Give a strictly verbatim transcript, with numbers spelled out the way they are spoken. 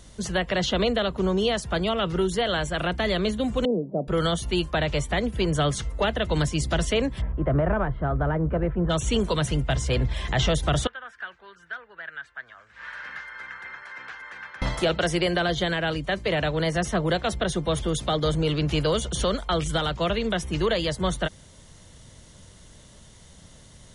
De creixement de l'economia espanyola, Brussel·les retalla més d'un punt de pronòstic per aquest any fins als quatre coma sis per cent i també rebaixa el de l'any que ve fins al cinc coma cinc per cent. Això és per sota dels càlculs del govern espanyol. I el president de la Generalitat, Pere Aragonès, assegura que els pressupostos pel dos mil vint-i-dos són els de l'acord d'investidura i es mostra